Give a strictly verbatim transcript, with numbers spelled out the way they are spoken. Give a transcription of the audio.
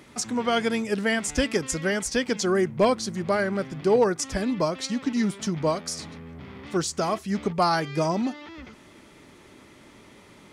Ask them about getting advance tickets. Advance tickets are eight bucks. If you buy them at the door, it's ten bucks. You could use two bucks for stuff. You could buy gum.